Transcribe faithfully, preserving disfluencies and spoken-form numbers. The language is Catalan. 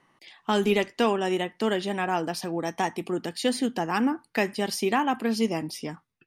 El director o la directora general de Seguretat i Protecció Ciutadana, que exercirà la presidència.